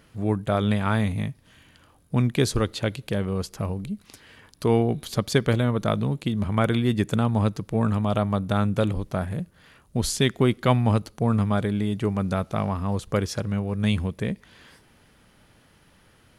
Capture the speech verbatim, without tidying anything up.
Vote ڈالنے آئے ہیں ان کے سرکشا کی کیا ویوستھا ہوگی. تو سب سے پہلے میں بتا دوں کہ ہمارے لیے جتنا مہتوپورن ہمارا متدان دل ہوتا ہے اس سے کوئی کم مہتوپورن ہمارے لیے جو متداتا وہاں اس پریسر میں وہ نہیں ہوتے.